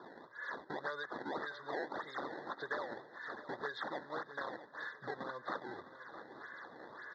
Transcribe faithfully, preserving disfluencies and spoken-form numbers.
We know that His will came today because He would not be allowed to.